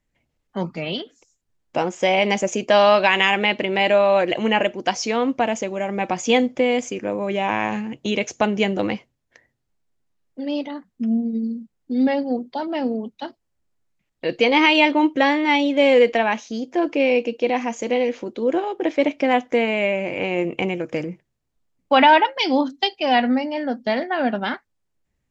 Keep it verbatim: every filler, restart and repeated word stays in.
Ok. Entonces necesito ganarme primero una reputación para asegurarme a pacientes y luego ya ir expandiéndome. Mira, mm, me gusta, me gusta. ¿Tienes ahí algún plan ahí de, de trabajito que, que quieras hacer en el futuro o prefieres quedarte en, en el hotel? Por ahora me gusta quedarme en el hotel, la verdad.